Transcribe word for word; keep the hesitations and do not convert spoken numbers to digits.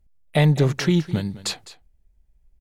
End of treatment.